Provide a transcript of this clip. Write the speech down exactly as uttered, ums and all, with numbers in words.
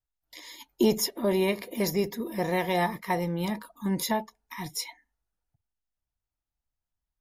Hitz horiek ez ditu Errege Akademiak ontzat hartzen.